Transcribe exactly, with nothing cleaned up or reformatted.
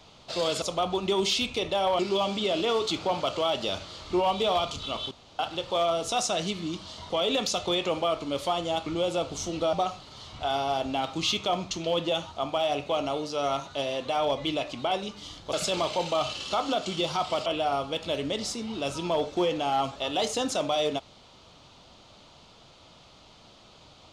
Kwa sababu ndio ushike dawa. Niliwaambia leo kwamba twaja. Niliwaambia watu tunakuja. Kwa sasa hivi kwa ile msako wetu ambao tumefanya tuliweza kufunga ba, uh, na kushika mtu moja ambaye alikuwa anauza uh, dawa bila kibali. Kwa sema kwamba kabla tuje hapa pala veterinary medicine lazima ukue na uh, license ambayo na